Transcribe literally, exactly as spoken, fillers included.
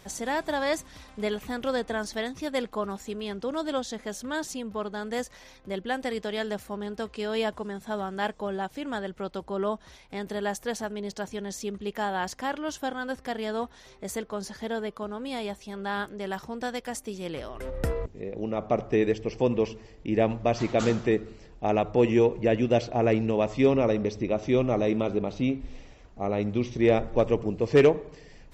Será a través del Centro de Transferencia del Conocimiento, uno de los ejes más importantes del Plan Territorial de Fomento que hoy ha comenzado a andar con la firma del protocolo entre las tres administraciones implicadas. Carlos Fernández Carriedo es el consejero de Economía y Hacienda de la Junta de Castilla y León. Eh, una parte de estos fondos irán básicamente al apoyo y ayudas a la innovación, a la investigación, a la I más D más I, a la industria cuatro punto cero.